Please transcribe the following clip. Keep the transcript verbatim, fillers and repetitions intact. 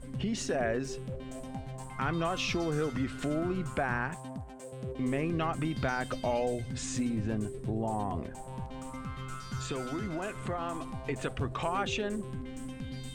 He says, I'm not sure he'll be fully back. He may not be back all season long. So we went from it's a precaution